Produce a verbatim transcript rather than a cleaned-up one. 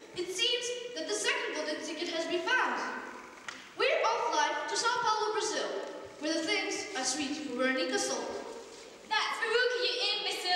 It seems that the second golden ticket has been found. We're off live to Sao Paulo, Brazil, where the things are sweet for Veronica sold. That's Veruca, you imbecile!